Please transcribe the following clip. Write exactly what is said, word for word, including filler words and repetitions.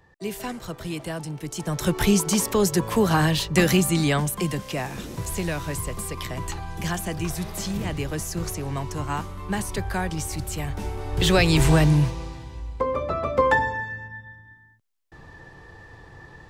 Les femmes propriétaires d'une petite entreprise disposent de courage, de résilience et de cœur. C'est leur recette secrète. Grâce à des outils, à des ressources et au mentorat, Mastercard les soutient. Joignez-vous à nous.